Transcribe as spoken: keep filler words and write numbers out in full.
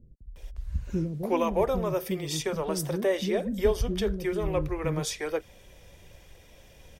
Col·labora en la definició de l'estratègia i els objectius en la programació de